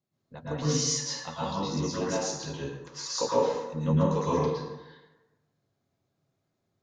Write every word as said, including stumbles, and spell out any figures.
La police a rendu les oblasts de Pskov et Novgorod